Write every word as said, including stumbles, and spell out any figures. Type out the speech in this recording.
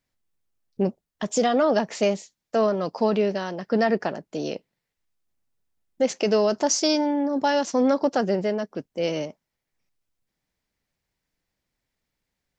むあちらの学生との交流がなくなるからっていう。ですけど、私の場合はそんなことは全然なくて、